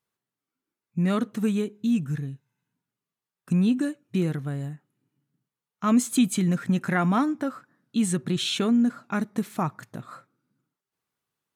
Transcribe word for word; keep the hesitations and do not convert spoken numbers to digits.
Мертвые игры. Книга первая. О мстительных некромантах и запрещенных артефактах.